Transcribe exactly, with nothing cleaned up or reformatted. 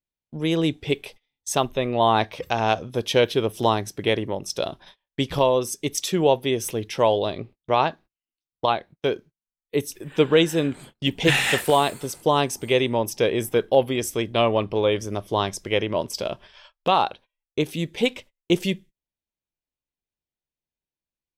really pick something like uh, The Church of the Flying Spaghetti Monster, because it's too obviously trolling, right? Like, the it's the reason you pick the fly, this flying spaghetti monster is that obviously no one believes in the flying spaghetti monster. But if you pick, if you